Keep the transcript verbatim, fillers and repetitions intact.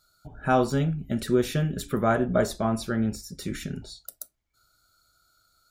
Housing and tuition is provided by sponsoring institutions.